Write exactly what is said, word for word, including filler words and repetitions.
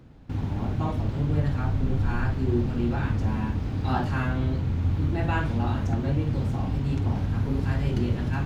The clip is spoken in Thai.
ต้องขอโทษด้วยนะครับคุณลูกค้าคือพอดีว่าอาจจะเอ่อทางแม่บ้านของเราอาจจะไม่ได้ตรวจสอบให้ดีก่อนนะครับคุณลูกค้าใจเย็นนะครับ